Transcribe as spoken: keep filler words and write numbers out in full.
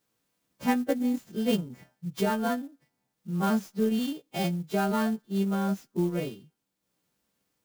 Tampines Link, Jalan Masduli and Jalan Emas Urai.